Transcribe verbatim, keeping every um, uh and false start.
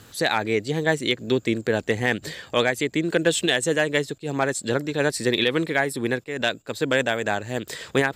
से आगे। जी हाँ गाइस, एक दो तीन पे रहते हैं। और गाइस ये तीन कंटेस्टेंट ऐसे आ जाएंगे गाइस जो कि हमारे झलक दिखा सीजन इलेवन के गाइस विनर के सबसे बड़े दावेदार हैं। वहीं